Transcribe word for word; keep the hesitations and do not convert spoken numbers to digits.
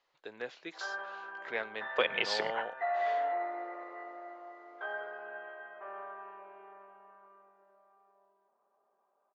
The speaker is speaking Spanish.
de Netflix. Realmente buenísimo. No...